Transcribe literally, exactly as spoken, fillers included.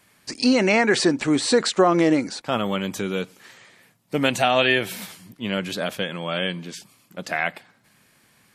Ian Anderson threw six strong innings. Kind of went into the the mentality of, you know, just F it in a way and just attack.